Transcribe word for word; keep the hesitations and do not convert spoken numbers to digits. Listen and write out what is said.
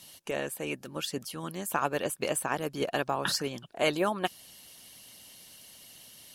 سيد مرشد يونس عبر اس بي اس عربي أربعة وعشرين. اليوم